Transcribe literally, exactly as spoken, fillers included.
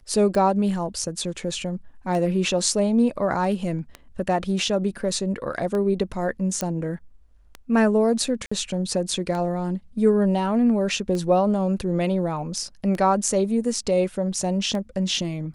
So God me help, said Sir Tristram, either he shall slay me or I him, but that he shall be christened or ever we depart in sunder. My lord Sir Tristram, said Sir Galeron, your renown and worship is well known through many realms, and God save you this day from censorship and shame.